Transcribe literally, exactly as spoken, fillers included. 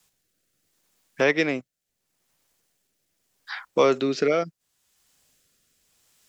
है कि नहीं? और दूसरा,